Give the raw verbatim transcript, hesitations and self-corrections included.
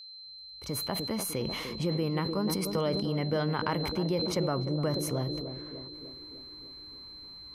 Představte si, že by na konci století nebyl na Arktidě třeba vůbec led.